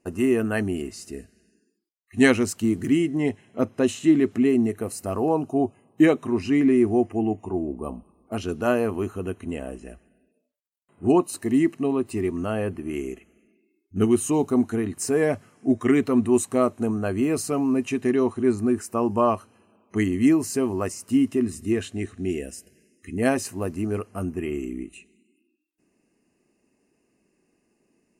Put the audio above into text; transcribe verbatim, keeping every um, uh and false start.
Злодея на месте. Княжеские гридни оттащили пленника в сторонку и окружили его полукругом, ожидая выхода князя. Вот скрипнула теремная дверь. На высоком крыльце, укрытом двускатным навесом на четырех резных столбах, появился властитель здешних мест, князь Владимир Андреевич.